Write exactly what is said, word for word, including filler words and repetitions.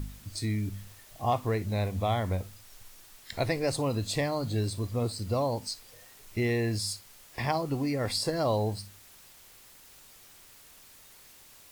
to operate in that environment. I think that's one of the challenges with most adults is how do we ourselves